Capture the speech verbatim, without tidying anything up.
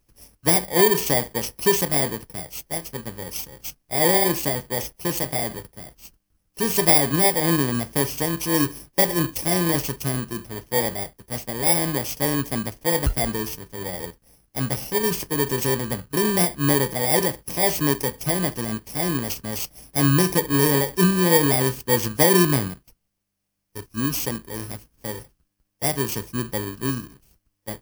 that all self-less plus available test. That's what the verse says. All self-less plus available test. This about not only in the first century, but in timeless eternity to refer that, because the Lamb was slain from before the foundation of the world, and the Holy Spirit is able to bring that miracle out of cosmic eternity and timelessness, and make it real in your life this very moment. If you simply have faith, that is if you believe that